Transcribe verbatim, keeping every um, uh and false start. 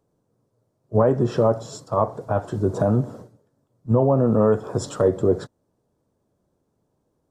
Why the shot stopped after the tenth, no one on Earth has tried to explain.